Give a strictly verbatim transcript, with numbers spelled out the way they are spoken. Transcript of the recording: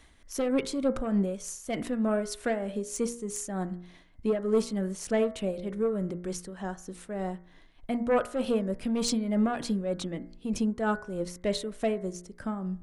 Sir Richard upon this sent for Maurice Frere, his sister's son. The abolition of the slave trade had ruined the Bristol house of Frere, and brought for him a commission in a marching regiment, hinting darkly of special favours to come.